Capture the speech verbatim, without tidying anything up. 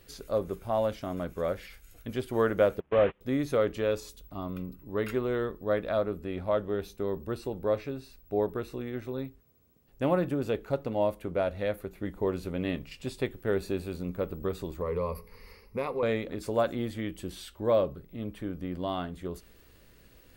of the polish on my brush. And just a word about the brush. These are just um, regular, right out of the hardware store, bristle brushes, boar bristle usually. Then what I do is I cut them off to about half or three quarters of an inch. Just take a pair of scissors and cut the bristles right off. That way it's a lot easier to scrub into the lines. You'll